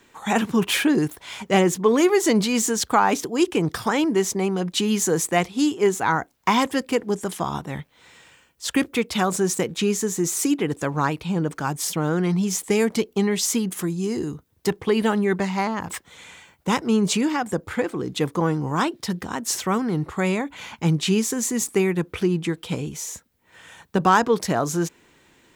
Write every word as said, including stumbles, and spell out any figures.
incredible truth that as believers in Jesus Christ, we can claim this name of Jesus, that he is our advocate with the Father. Scripture tells us that Jesus is seated at the right hand of God's throne, and he's there to intercede for you, to plead on your behalf. That means you have the privilege of going right to God's throne in prayer, and Jesus is there to plead your case. The Bible tells us